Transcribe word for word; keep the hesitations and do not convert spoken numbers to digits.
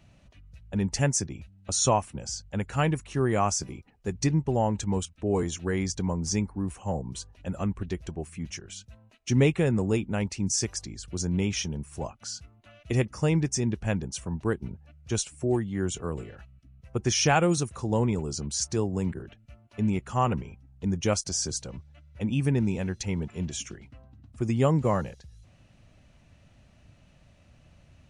An intensity, a softness, and a kind of curiosity that didn't belong to most boys raised among zinc-roof homes and unpredictable futures. Jamaica in the late nineteen sixties was a nation in flux. It had claimed its independence from Britain just four years earlier. But the shadows of colonialism still lingered, in the economy, in the justice system, and even in the entertainment industry. For the young Garnet,